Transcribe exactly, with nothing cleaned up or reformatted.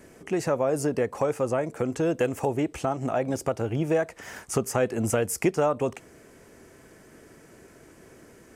Möglicherweise der Käufer sein könnte, denn V W plant ein eigenes Batteriewerk zurzeit in Salzgitter. Dort